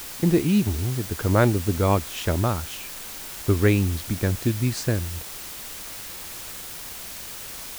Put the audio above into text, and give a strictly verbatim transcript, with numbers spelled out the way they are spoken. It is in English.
In the evening, at the command of the god Shamash, the rains began to descend.